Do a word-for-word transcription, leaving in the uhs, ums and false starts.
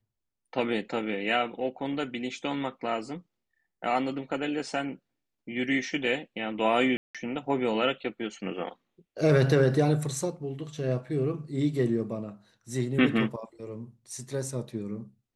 Tabii tabii. Ya o konuda bilinçli olmak lazım. Ya anladığım kadarıyla sen yürüyüşü de yani doğa yürüyüşünü de hobi olarak yapıyorsun o zaman. Evet, evet, yani fırsat buldukça yapıyorum. İyi geliyor bana. Hı Zihnimi hı. toparlıyorum. Stres atıyorum.